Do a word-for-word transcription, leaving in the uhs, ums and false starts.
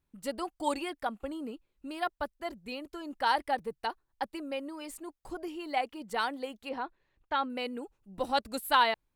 ਜਦੋਂ courier company ਨੇ ਮੇਰਾ ਪੱਤਰ ਦੇਣ ਤੋਂ ਇਨਕਾਰ ਕਰ ਦਿੱਤਾ ਅਤੇ ਮੈਨੂੰ ਇਸ ਨੂੰ ਖੁਦ ਹੀ ਲੈ ਕੇ ਜਾਣ ਲਈ ਕਿਹਾ ਤਾਂ ਮੈਨੂੰ ਬਹੁਤ ਗੁੱਸਾ ਆਇਆ।